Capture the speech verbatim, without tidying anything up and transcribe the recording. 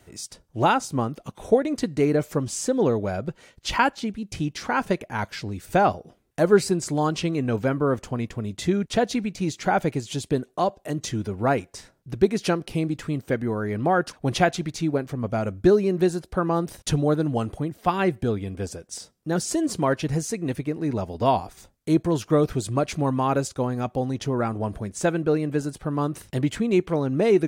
Last month, according to data from SimilarWeb, ChatGPT traffic actually fell. Ever since launching in November of twenty twenty-two, ChatGPT's traffic has just been up and to the right. The biggest jump came between February and March, when ChatGPT went from about a billion visits per month to more than one point five billion visits. Now, since March, it has significantly leveled off. April's growth was much more modest, going up only to around one point seven billion visits per month, and between April and May, the